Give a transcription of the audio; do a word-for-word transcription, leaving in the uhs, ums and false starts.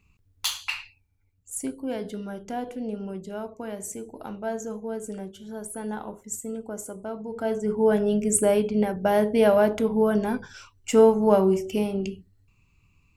Siku ya Jumatatu ni mojawapo ya siku ambazo huwa zinachosha sana ofisini kwa sababu kazi huwa nyingi zaidi na baadhi ya watu huwa na uchovu wa wikendi.